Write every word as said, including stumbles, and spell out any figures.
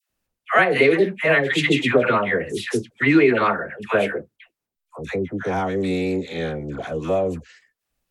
All right, David, and I appreciate you jumping on here. It's just really an honor and a pleasure. Well, thank you for having me, and I love